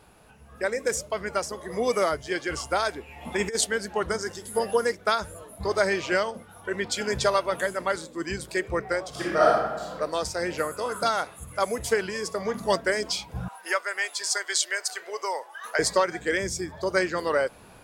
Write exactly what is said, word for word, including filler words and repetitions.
que além dessa pavimentação que muda a dia a dia da cidade, tem investimentos importantes aqui que vão conectar toda a região, permitindo a gente alavancar ainda mais o turismo, que é importante aqui para a nossa região. Então, está tá muito feliz, está muito contente e, obviamente, são investimentos que mudam a história de Querência e toda a região noroeste.